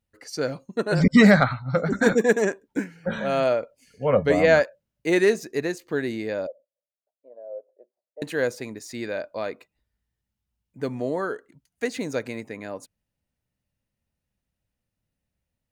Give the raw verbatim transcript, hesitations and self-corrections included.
So yeah. uh, what a but bummer. yeah, it is. It is pretty. Uh, you know, it's interesting to see that. Like, the more fishing's like anything else.